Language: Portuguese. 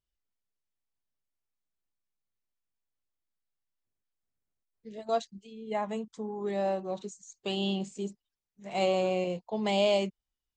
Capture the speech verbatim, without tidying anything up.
Eu já gosto de aventura, gosto de suspense, é, comédia.